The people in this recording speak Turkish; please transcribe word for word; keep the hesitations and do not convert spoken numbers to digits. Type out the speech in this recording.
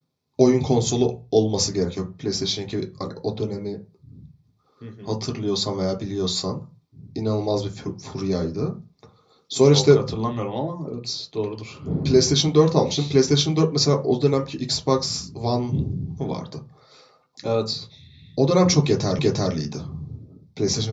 oyun konsolu olması gerekiyor. PlayStation iki hani o dönemi Hı hı. hatırlıyorsan veya biliyorsan inanılmaz bir fur- furyaydı. Sonra Çok işte hatırlamıyorum ama evet doğrudur. PlayStation dört almıştım. PlayStation dört mesela o dönemki Xbox One mı vardı? Evet. O dönem çok yeter yeterliydi. PlayStation